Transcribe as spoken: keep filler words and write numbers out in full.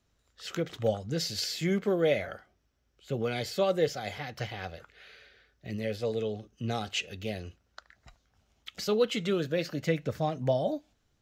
script ball. This is super rare. So when I saw this, I had to have it. And there's a little notch again. So what you do is basically take the font ball